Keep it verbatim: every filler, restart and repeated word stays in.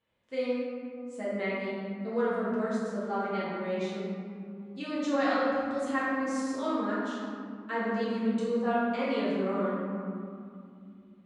thing, said Maggie, in one of her bursts of loving admiration. You enjoy other people's happiness so much. I believe you would do without any of your own.